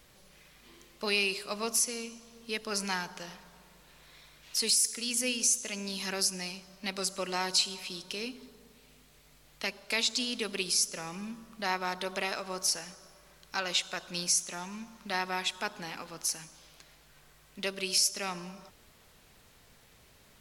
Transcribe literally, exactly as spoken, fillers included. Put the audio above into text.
Po jejich ovoci je poznáte. Což sklízejí strní hrozny nebo zbodláčí fíky, tak každý dobrý strom dává dobré ovoce, ale špatný strom dává špatné ovoce. Dobrý strom